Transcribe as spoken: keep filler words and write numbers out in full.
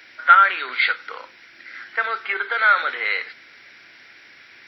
ताण येऊ शकतो. त्यामुळे कीर्तनामध्ये